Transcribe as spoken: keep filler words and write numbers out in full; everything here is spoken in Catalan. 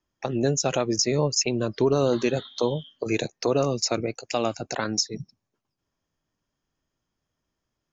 Pendents de revisió o signatura del director o directora del Servei Català de Trànsit.